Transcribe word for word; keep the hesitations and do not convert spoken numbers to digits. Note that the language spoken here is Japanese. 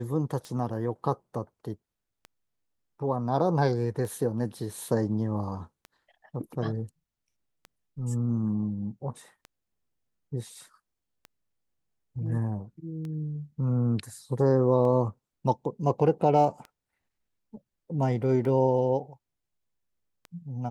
自分たちならよかったってとはならないですよね、実際には。やっぱり、うーん、おし、よしねうんうえ。んうん、でそれは、まあ、こ、まあ、これから、まあ、いろいろ、なん